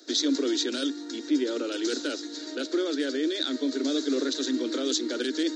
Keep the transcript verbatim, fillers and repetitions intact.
prisión provisional y pide ahora la libertad. Las pruebas de A D N han confirmado que los restos encontrados en Cadrete